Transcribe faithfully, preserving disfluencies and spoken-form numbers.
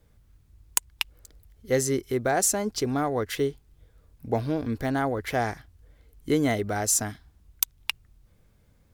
Yɛdze ebaasa nkyɛmu awɔtwe bɔ ho mpɛn awɔtwe a yenya ebaasa.